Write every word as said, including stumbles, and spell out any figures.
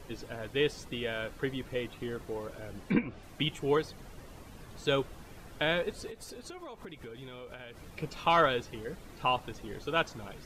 is uh, this, the uh, preview page here for um, Beach Wars. So uh, it's it's it's overall pretty good. You know, uh, Katara is here, Toph is here, so that's nice.